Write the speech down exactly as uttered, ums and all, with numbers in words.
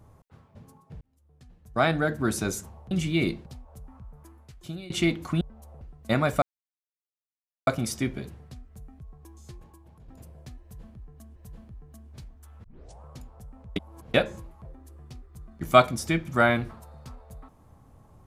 Ryan Regber says King G eight. King H eight, Queen. Am I fucking stupid? Yep. You're fucking stupid, Ryan.